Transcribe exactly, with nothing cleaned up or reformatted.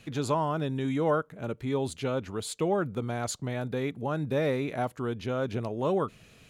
Rages on in New York. An appeals judge restored the mask mandate one day after a judge in a lower